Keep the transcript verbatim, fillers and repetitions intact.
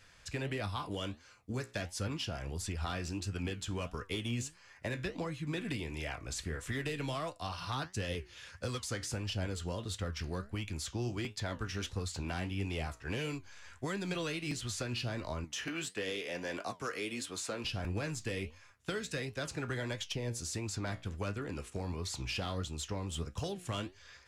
It's going to be a hot one with that sunshine. We'll see highs into the mid to upper eighties and a bit more humidity in the atmosphere. For your day tomorrow, a hot day. It looks like sunshine as well to start your work week and school week. Temperatures close to ninety in the afternoon. We're in the middle eighties with sunshine on Tuesday and then upper eighties with sunshine Wednesday. Thursday, that's going to bring our next chance of seeing some active weather in the form of some showers and storms with a cold front.